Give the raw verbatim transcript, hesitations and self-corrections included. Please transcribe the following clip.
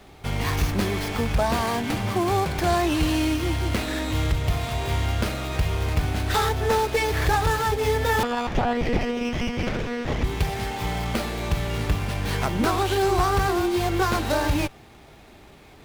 Skupany куб твоих, одно дыхание на двоих, одно желание на двоих.